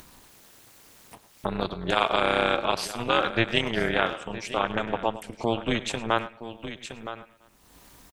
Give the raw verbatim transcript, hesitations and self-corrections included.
Anladım. Ya e, aslında dediğin gibi yani sonuçta annem babam Türk olduğu için ben olduğu için ben